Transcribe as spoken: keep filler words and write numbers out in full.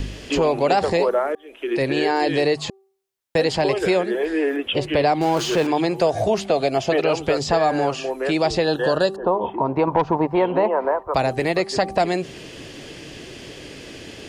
mucho coraje, tenía el derecho a hacer esa elección. Esperamos el momento justo que nosotros pensábamos que iba a ser el correcto, con tiempo suficiente para tener exactamente